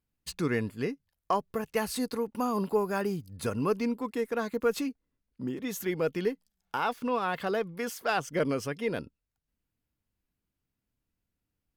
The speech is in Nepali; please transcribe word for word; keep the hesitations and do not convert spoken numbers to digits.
स्टुडेन्टले अप्रत्याशित रूपमा उनको अगाडि जन्मदिनको केक राखेपछि मेरी श्रीमतीले आफ्नो आँखालाई विश्वास गर्न सकिनन्।